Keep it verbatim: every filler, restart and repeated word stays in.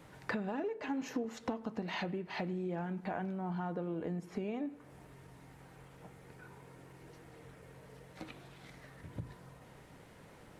كذلك هنشوف طاقة الحبيب حاليا كأنه هذا الإنسان